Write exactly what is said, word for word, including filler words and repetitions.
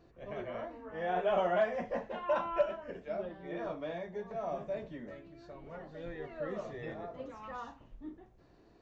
Oh, we are? Right. Yeah, I know, right? Good job. Yeah, man, good job. Thank you. Thank you so much. Really appreciate it. Thanks, Josh.